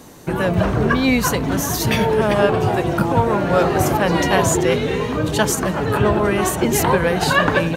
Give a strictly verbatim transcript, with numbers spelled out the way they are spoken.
The music was superb, the choral work was fantastic, just a glorious, inspirational evening.